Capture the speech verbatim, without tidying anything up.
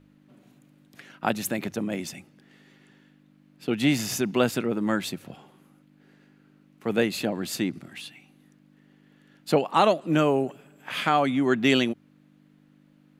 I just think it's amazing. So Jesus said, blessed are the merciful, for they shall receive mercy. So I don't know how you are dealing